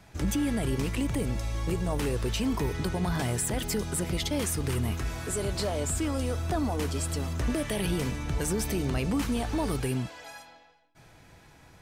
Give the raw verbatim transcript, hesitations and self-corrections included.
Діє на рівні клітин, відновлює печінку, допомагає серцю, захищає судини, заряджає силою та молодістю. Бетаргін. Зустрінь майбутнє молодим.